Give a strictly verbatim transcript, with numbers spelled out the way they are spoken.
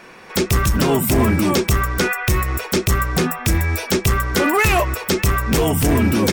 No voodoo. For real. No voodoo.